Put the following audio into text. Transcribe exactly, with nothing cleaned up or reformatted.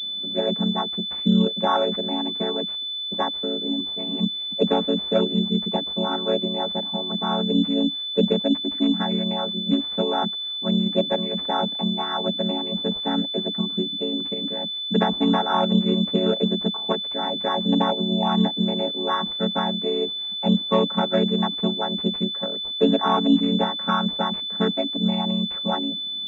Then it comes out to two dollars a manicure, which is absolutely insane. It's also so easy to get salon-worthy nails at home with Olive and June. The difference between how your nails used to look when you did them yourself and now with the Mani system is a complete game changer. The best thing about Olive and June too is it's a quick dry. Dries in about one minute, lasts for five days, and full coverage in up to one to two coats. Visit olive and june dot com slash perfect mani twenty.